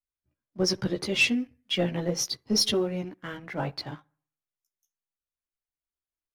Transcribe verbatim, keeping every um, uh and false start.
was a politician, journalist, historian and writer.